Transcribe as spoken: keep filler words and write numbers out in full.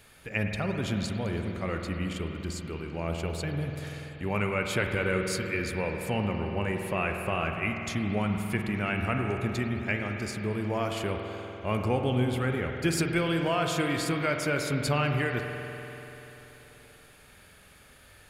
And television's, well, you haven't caught our T V show, The Disability Law Show, same name. You want to uh, check that out as well. The phone number, one eight five five, eight two one, five nine zero zero. We'll continue. Hang on, Disability Law Show on Global News Radio. Disability Law Show, you still got uh, some time here to